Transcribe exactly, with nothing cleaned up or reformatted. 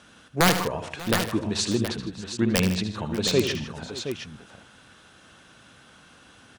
Rycroft, left with Miss Linton, remains in conversation with her.